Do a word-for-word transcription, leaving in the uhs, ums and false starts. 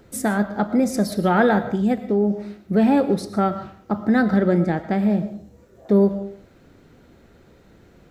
साथ अपने ससुराल आती है तो वह उसका अपना घर बन जाता है। तो